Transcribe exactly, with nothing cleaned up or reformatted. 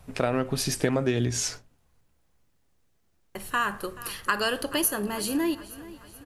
entrar no ecossistema deles. É fato. Agora eu tô pensando, imagina aí